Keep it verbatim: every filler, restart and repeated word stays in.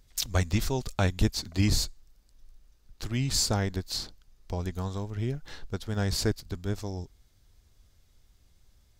by default I get these three-sided polygons over here, but when I set the bevel